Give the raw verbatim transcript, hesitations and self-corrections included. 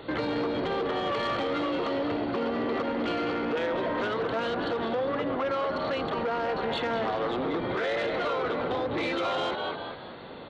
There will come time some morning when all the saints will rise and shine. Hallelujah, praise the Lord, it won't be long.